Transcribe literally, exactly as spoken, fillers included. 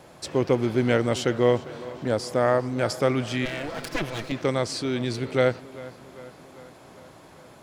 Sportowy wymiar naszego miasta, miasta ludzi aktywnych i to nas niezwykle